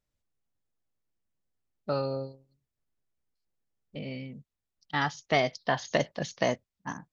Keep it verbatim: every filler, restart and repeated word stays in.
Oh, eh, aspetta, aspetta, aspetta.